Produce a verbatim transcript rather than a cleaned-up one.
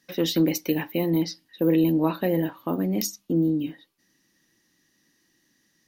sus investigaciones sobre el lenguaje de los jóvenes y niños.